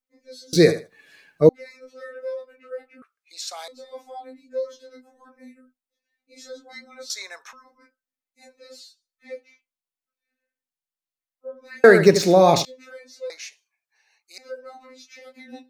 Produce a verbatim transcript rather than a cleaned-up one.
This is it. Okay, the player development director, he signs off on it, he goes to the coordinator. He says, we want to see an improvement in this pitch. From there, it gets lost in translation. Either nobody's checking it,